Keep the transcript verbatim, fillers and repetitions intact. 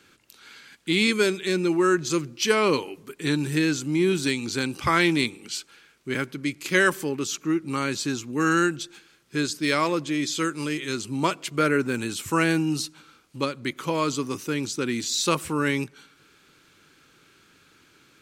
Even in the words of Job, in his musings and pinings, we have to be careful to scrutinize his words. His theology certainly is much better than his friends, but because of the things that he's suffering,